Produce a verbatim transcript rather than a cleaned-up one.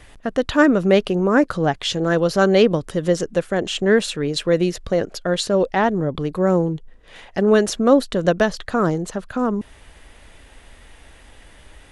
At the time of making my collection, I was unable to visit the French nurseries where these plants are so admirably grown, and whence most of the best kinds have come.